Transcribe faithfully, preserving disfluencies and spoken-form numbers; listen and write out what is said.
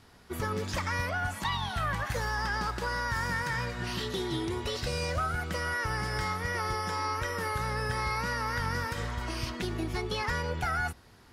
送晨曦和欢，一路的是我的岸，片片饭店安高。